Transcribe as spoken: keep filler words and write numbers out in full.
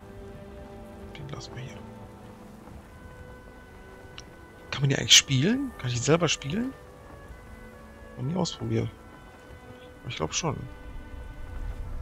Den lassen wir hier. Kann man die eigentlich spielen? Kann ich die selber spielen? Noch nie ausprobiert. Ich glaube schon.